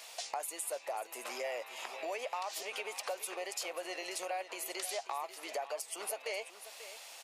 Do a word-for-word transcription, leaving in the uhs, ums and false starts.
आशीष सत्यार्थी जी है। वही आप सभी के बीच कल सुबह छह बजे रिलीज हो रहा है टी सीरीज से, आप भी जाकर सुन सकते हैं।